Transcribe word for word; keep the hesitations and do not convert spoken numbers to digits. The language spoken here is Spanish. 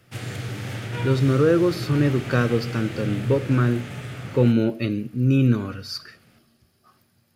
Los noruegos son educados tanto en bokmål como en nynorsk.